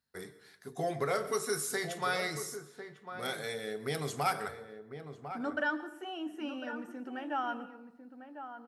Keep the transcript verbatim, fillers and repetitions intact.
Que com o branco você se sente mais, você se sente mais é, menos magra? É, menos magra? No branco, sim, sim, branco, eu me sinto sim, melhor. Sim, eu me sinto melhor.